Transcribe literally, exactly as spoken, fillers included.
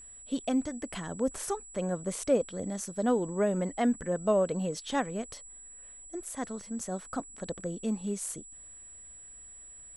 He entered the cab with something of the stateliness of an old Roman emperor boarding his chariot, and settled himself comfortably in his seat.